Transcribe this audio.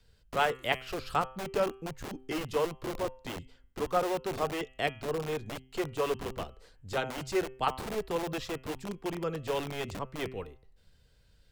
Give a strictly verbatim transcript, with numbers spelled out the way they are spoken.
প্রায় একশো সাত মিটার উঁচু এই জলপ্রপাতটি প্রকারগতভাবে এক ধরনের নিক্ষেপ জলপ্রপাত, যা নীচের পাথুরে তলদেশে প্রচুর পরিমাণে জল নিয়ে ঝাঁপিয়ে পড়ে।